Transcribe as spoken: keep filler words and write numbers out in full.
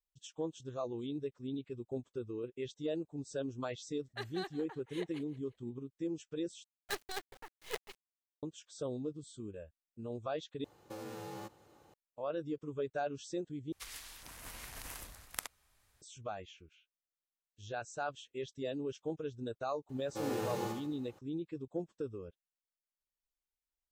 Descontos de Halloween da Clínica do Computador. Este ano começamos mais cedo, de vinte e oito a trinta e um de outubro. Temos preços que são uma doçura. Não vais querer. Hora de aproveitar os cento e vinte preços baixos. Já sabes, este ano as compras de Natal começam no Halloween e na Clínica do Computador.